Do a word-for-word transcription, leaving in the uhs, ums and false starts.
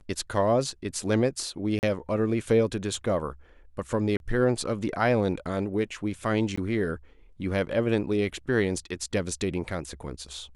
Its cause, its limits, we have utterly failed to discover, but from the appearance of the island on which we find you here, you have evidently experienced its devastating consequences.